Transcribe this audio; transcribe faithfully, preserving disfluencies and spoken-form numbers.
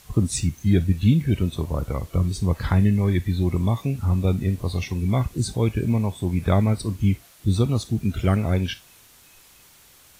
Prinzip, wie er bedient wird und so weiter. Da müssen wir keine neue Episode machen, haben wir im Irgendwasser schon gemacht, ist heute immer noch so wie damals und die besonders guten Klangeigenschaften